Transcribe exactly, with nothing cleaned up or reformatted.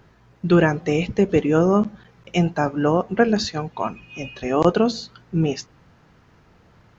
Durante este período entabló relación con, entre otros, Mr.